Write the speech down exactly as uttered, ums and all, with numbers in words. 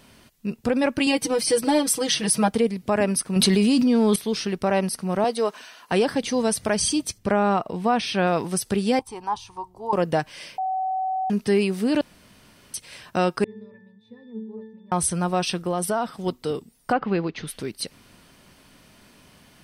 Про мероприятие мы все знаем, слышали, смотрели по раменскому телевидению, слушали по раменскому радио. А я хочу у вас спросить про ваше восприятие нашего города. И вы, коренной раменчанин, город менялся на ваших глазах. Вот как вы его чувствуете?